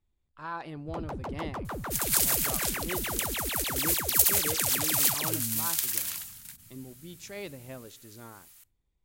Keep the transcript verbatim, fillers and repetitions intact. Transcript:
I am one of the gang that brought religion in which to fit it and live an honest life again, and will betray the hellish design.